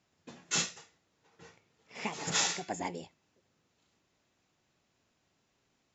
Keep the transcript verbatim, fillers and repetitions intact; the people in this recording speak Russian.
хаев только позови